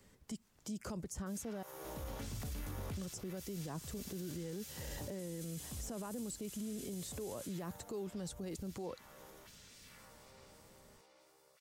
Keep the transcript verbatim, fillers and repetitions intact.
de, de kompetencer, der en retriever, det er en jagthund, det ved vi alle. Øhm, så var det måske ikke lige en stor jagtgoal, man skulle have, hvis man bor